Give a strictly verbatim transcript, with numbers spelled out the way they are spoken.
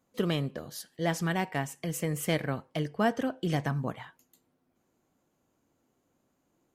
Instrumentos: las maracas, el cencerro, el cuatro y la tambora.